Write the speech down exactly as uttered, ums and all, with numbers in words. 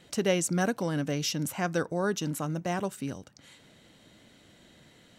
Today's medical innovations have their origins on the battlefield.